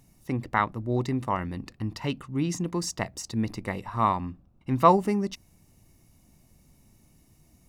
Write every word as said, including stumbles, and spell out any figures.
think about the ward environment and take reasonable steps to mitigate harm, involving the